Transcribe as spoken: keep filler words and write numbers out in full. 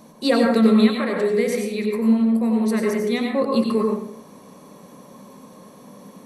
y autonomía para ellos decidir cómo, cómo usar ese tiempo y cómo